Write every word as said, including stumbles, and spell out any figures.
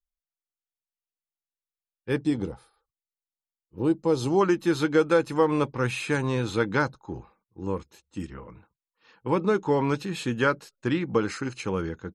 Эпиграф. Вы позволите загадать вам на прощание загадку, лорд Тирион. В одной комнате сидят три больших человека,